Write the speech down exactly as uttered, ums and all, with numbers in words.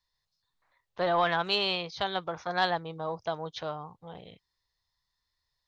Pero bueno, a mí, yo en lo personal, a mí me gusta mucho. eh,